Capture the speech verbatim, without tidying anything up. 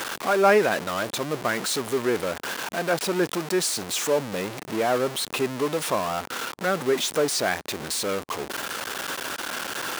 I lay that night on the banks of the river, and at a little distance from me the Arabs kindled a fire, round which they sat in a circle.